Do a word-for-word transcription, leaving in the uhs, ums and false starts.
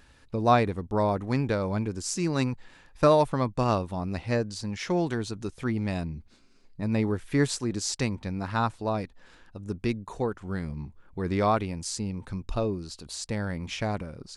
The light of a broad window under the ceiling fell from above on the heads and shoulders of the three men, and they were fiercely distinct in the half-light of the big court-room, where the audience seemed composed of staring shadows.